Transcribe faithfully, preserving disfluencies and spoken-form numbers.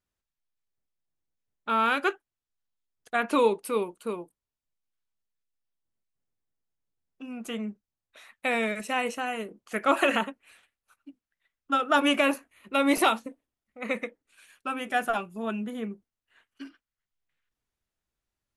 อ๋อก็อ่ะถูกถูกถูกอืมจริงเออใช่ใช่แต่ก็นะเราเรามีกันเรามีสองเรามีกันสองคนพี่ฮิม